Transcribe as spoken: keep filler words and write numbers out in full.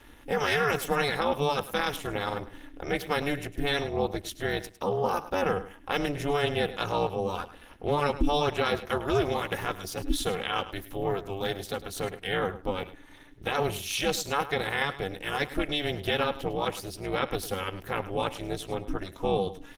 And my internet's running a hell of a lot faster now, and that makes my new Japan World experience a lot better. I'm enjoying it a hell of a lot. I want to apologize. I really wanted to have this episode out before the latest episode aired, but that was just not going to happen, and I couldn't even get up to watch this new episode. I'm kind of watching this one pretty cold.